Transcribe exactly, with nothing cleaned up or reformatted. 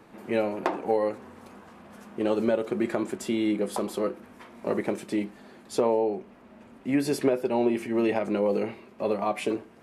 you know, or, you know, the metal could become fatigue of some sort, or become fatigue. So use this method only if you really have no other other option.